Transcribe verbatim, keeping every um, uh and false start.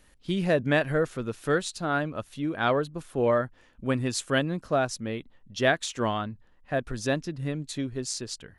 He had met her for the first time a few hours before, when his friend and classmate, Jack Strawn, had presented him to his sister.